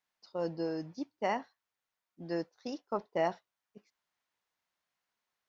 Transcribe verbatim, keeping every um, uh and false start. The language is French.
de diptères, de trichoptères, et cetera.